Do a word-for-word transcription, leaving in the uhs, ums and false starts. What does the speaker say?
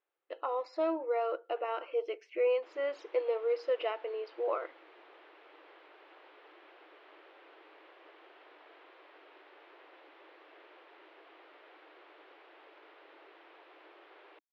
He also wrote about his experiences in the Russo-Japanese War.